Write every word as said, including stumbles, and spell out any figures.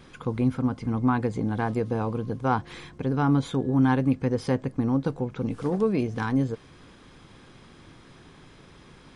informativnog magazina Radio Beograda dva. Pred vama su u narednih pedesetak minuta kulturni krugovi i izdanje za